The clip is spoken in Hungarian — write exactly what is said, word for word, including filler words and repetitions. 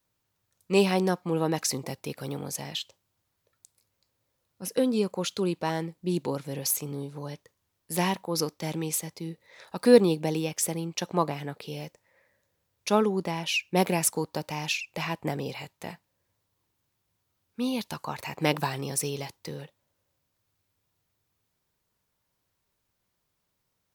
Néhány nap múlva megszüntették a nyomozást. Az öngyilkos tulipán bíborvörös színű volt, zárkózott természetű, a környékbeliek szerint csak magának élt. Csalódás, megrázkódtatás tehát nem érhette. Miért akart hát megválni az élettől?